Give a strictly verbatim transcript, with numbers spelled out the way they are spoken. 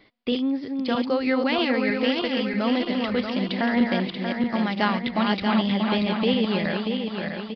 things don't go your way, or you're faced with these moments of twists and turns, and oh my God, twenty twenty has been a big year.